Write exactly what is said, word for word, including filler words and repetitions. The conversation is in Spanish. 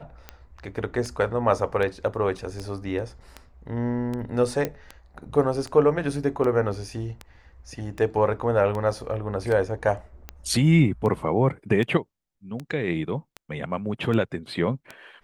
que creo que es cuando más aprove- aprovechas esos días. Mm, no sé, ¿conoces Colombia? Yo soy de Colombia, no sé si, si te puedo recomendar algunas, algunas ciudades acá. Sí, por favor. De hecho, nunca he ido. Me llama mucho la atención